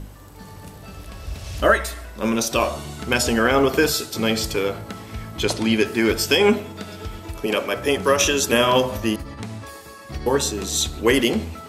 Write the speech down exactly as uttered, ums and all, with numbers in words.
Alright, I'm gonna stop messing around with this. It's nice to just leave it do its thing. Clean up my paintbrushes. Now the horse is waiting